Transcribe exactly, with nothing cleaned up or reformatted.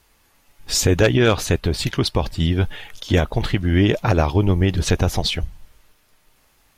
C'est d'ailleurs cette cyclosportive qui a contribué à la renommée de cette ascension.